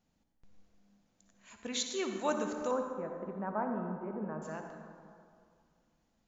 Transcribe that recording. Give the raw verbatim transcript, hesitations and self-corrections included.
прыжки в воду в токио соревнования неделю назад